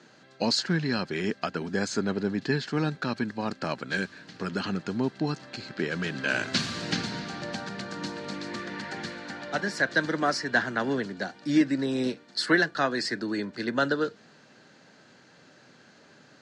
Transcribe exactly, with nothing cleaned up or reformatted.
ඔස්ට්‍රේලියාවේ අද උදෑසන වන විට ශ්‍රී ලංකාවෙන් වාර්තා වන ප්‍රධානතම පුවත් කිහිපය මෙන්න. අද සැප්තැම්බර් මාසයේ දහනව වෙනිදා ඊයේ දිනේ ශ්‍රී ලංකාවේ සිදුවීම් පිළිබඳව